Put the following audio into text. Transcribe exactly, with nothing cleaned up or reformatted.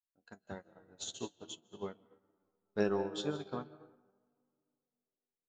va a encantar, la verdad es súper, súper bueno. Pero sí, básicamente,